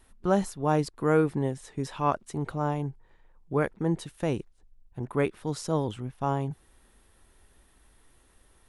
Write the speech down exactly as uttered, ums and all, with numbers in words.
Bless wise groveners whose hearts incline, workmen to faith, and grateful souls refine.